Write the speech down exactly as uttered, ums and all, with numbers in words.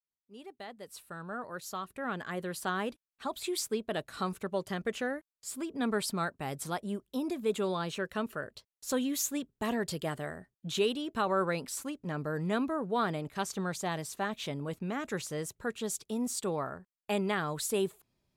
Need a bed that's firmer or softer on either side? Helps you sleep at a comfortable temperature? Sleep Number smart beds let you individualize your comfort, so you sleep better together. J D Power ranks Sleep Number number one in customer satisfaction with mattresses purchased in-store. And now save